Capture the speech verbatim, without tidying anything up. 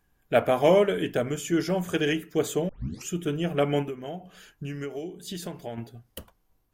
La parole est à Monsieur Jean-Frédéric Poisson, pour soutenir l'amendement numéro six cent trente.